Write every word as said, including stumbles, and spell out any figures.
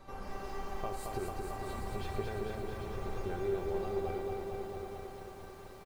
Asla. Teşekkür ederim.